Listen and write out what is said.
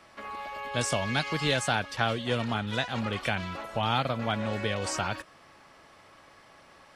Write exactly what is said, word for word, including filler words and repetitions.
และสองนักวิทยาศาสตร์ชาวเยอรมันและอเมริกันคว้ารางวัลโนเบลสาขา